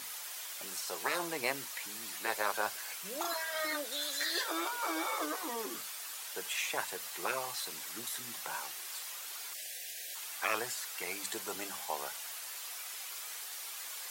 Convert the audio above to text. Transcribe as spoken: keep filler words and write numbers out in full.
and the surrounding M Ps let out a that shattered glass and loosened boughs. Alice gazed at them in horror.